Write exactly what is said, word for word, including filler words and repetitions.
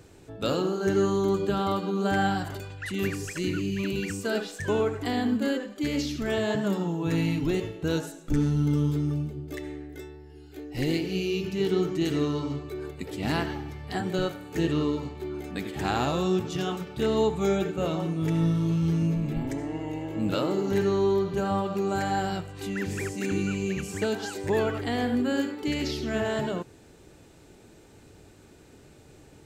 The little dog laughed to see such sport, and the dish ran away with the spoon. Hey diddle diddle, the cat and the fiddle, the cow jumped over the moon. The little dog laughed to see such sport, and the dish ran away.